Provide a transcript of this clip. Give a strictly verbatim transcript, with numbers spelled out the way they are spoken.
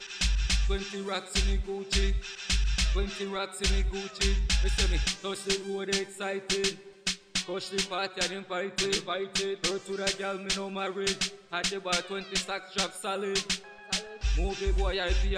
Twenty racks in me Gucci, twenty racks in me Gucci. Me say me touch the road excited, touch the party and invited, invited. Her to that girl me no married. Had the bar twenty stacks drop solid. Move the boy I be